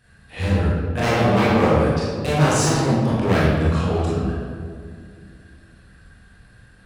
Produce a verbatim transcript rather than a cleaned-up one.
Heather, at one moment, Emma sat on upright in the cauldron.